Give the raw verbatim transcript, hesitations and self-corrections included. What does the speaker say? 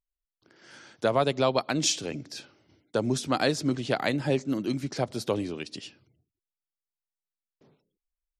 Da war der Glaube anstrengend. Da musste man alles Mögliche einhalten und irgendwie klappt es doch nicht so richtig.